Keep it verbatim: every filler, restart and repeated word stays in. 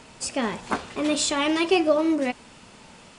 sky, and they shine like a golden brick.